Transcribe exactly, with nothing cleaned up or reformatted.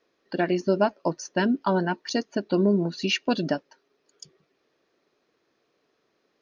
Neutralizovat octem, ale napřed se tomu musíš poddat.